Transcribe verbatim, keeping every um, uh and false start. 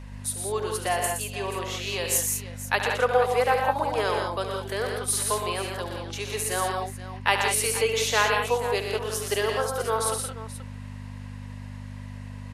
Os muros das ideologias, a de promover a comunhão quando tantos fomentam divisão, a de se deixar envolver pelos dramas do nosso